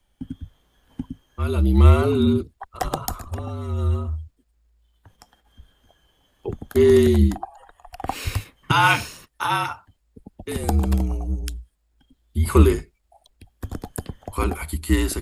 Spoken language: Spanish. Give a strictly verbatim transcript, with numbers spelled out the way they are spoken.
Al animal. Ajá. Ok. Ah, ah. Eh, híjole. ¿Cuál? ¿Aquí qué es?